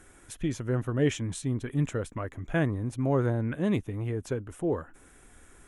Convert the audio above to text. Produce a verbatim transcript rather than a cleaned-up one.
This piece of information seemed to interest my companions more than anything he had said before.